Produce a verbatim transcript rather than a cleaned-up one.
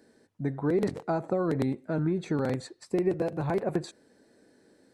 The greatest authority on meteorites stated that the height of its